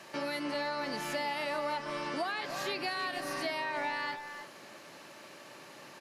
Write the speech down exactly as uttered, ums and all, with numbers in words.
Window and you say, well, what you gotta stare at?